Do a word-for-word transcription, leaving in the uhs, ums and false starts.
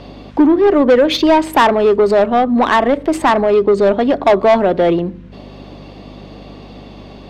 گروه رو به رشدی از سرمایه‌گذارها معرف به سرمایه‌گذارهای آگاه را داریم.